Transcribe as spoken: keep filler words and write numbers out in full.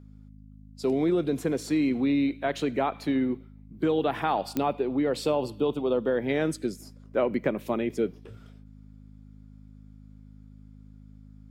So when we lived in Tennessee, we actually got to build a house. Not that we ourselves built it with our bare hands, because that would be kind of funny to